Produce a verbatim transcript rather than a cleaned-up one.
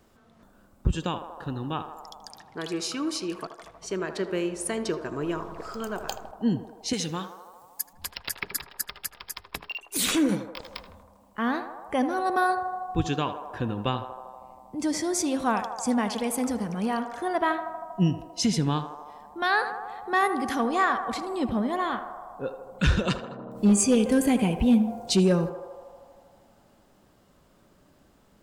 不知道，可能吧。那就休息一会儿，先把这杯三九感冒药喝了吧。嗯，谢谢妈。啊，感冒了吗？不知道，可能吧。你就休息一会儿，先把这杯三九感冒药喝了吧。嗯，谢谢妈。妈，妈，你个头呀！我是你女朋友啦。呃，一切都在改变，只有